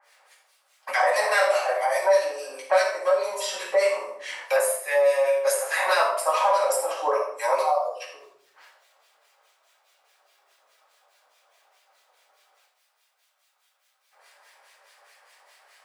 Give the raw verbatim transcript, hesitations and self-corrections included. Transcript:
مع ان احنا مع ان التالت ده اللي مش التاني، بس بس احنا بصراحه ما لمسناش كوره يعني. انا